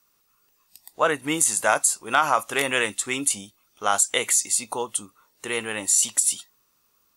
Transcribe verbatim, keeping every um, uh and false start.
What it means is that we now have three hundred twenty plus x is equal to three hundred sixty.